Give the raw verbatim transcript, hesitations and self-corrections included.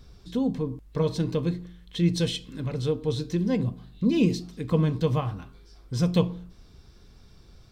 stóp procentowych, czyli coś bardzo pozytywnego, nie jest komentowana. Za to